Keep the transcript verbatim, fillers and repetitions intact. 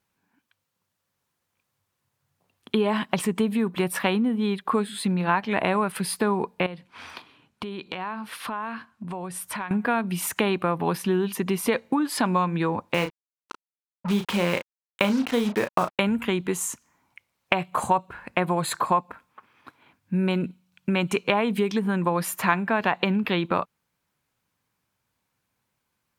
Ja, altså det vi jo bliver trænet i et kursus i mirakler, er jo at forstå, at det er fra vores tanker, vi skaber vores ledelse. Det ser ud som om jo, at vi kan angribe og angribes af krop, af vores krop. Men, men det er i virkeligheden vores tanker, der angriber